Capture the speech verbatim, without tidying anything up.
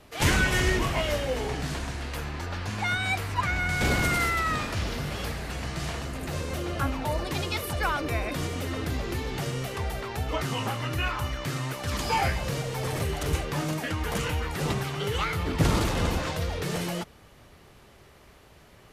I'm only gonna get stronger. What will happen now? Fight!